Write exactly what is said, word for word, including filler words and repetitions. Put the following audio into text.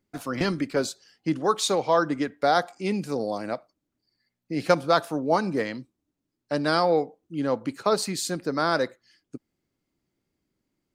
for him because he'd worked so hard to get back into the lineup. He comes back for one game, and now, you know, because he's symptomatic,